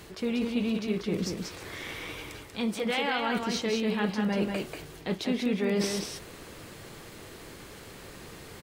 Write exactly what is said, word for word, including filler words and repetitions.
Tutti Frutti tutus. And today I'd like to show you how to make a tutu dress